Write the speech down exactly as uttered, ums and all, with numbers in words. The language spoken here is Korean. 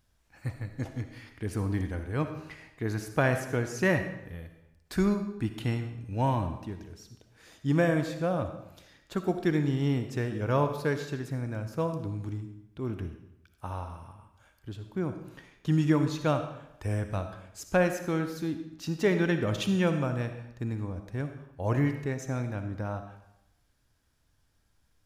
그래서 오늘이라 그래요. 그래서 스파이스 걸스의 예, Two Became One 띄워드렸습니다. 이마영 씨가 첫 곡 들으니 제 열아홉 살 시절이 생각나서 눈물이 또르르. 아, 그러셨고요. 김유경 씨가 대박. 스파이스 걸스 진짜 이 노래 몇십 년 만에 듣는 것 같아요. 어릴 때 생각납니다.